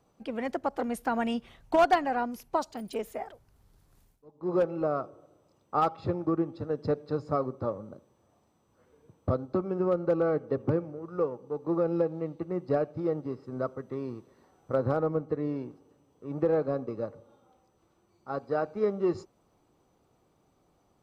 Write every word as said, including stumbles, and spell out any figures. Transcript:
వినతి పత్రం ఇస్తామని కోదండరాం స్పష్టం చేశారు. బొగ్గుగన్ల ఆక్షన్ గురించిన చర్చ సాగుతూ ఉన్నది. పంతొమ్మిది వందల డెబ్బై మూడులో బొగ్గుగన్లన్నింటినీ జాతీయం చేసింది అప్పటి ప్రధానమంత్రి ఇందిరాగాంధీ గారు. ఆ జాతీయం చేసి